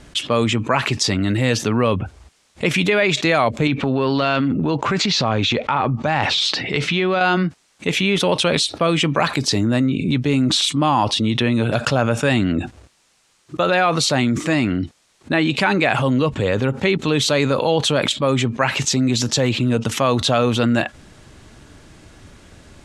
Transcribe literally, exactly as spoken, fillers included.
exposure bracketing, and here's the rub. If you do H D R, people will um, will criticise you at best. If you um, if you use auto exposure bracketing, then you're being smart and you're doing a, a clever thing. But they are the same thing. Now, you can get hung up here. There are people who say that auto exposure bracketing is the taking of the photos and that